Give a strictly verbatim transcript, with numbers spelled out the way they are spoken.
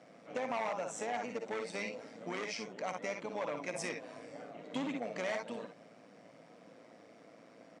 até Mauá da Serra e depois vem o eixo até Camorão. Quer dizer, tudo em concreto,